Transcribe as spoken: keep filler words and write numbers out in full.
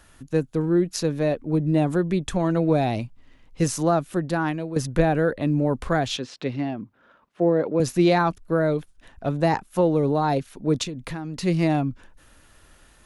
that the roots of it would never be torn away. His love for Dinah was better and more precious to him, for it was the outgrowth of that fuller life which had come to him